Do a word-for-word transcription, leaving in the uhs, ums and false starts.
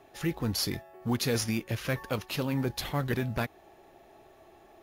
frequency, which has the effect of killing the targeted bacteria.